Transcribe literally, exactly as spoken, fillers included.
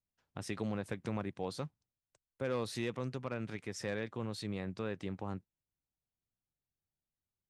así como un efecto mariposa, pero sí de pronto para enriquecer el conocimiento de tiempos antiguos.